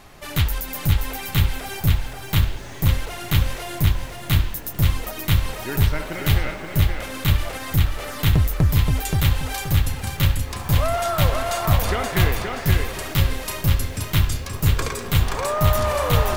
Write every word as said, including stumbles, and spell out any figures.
Your second attempt. Jump kick, jump kick.